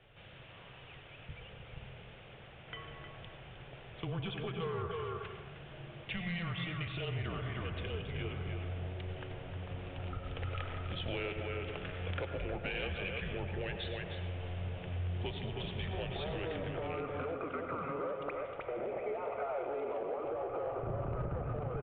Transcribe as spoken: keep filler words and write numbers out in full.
So we're just putting our two meter, seventy centimeter antennas together. This will add a couple more bands and a few more points. Plus, it'll just be fun to see what I can do.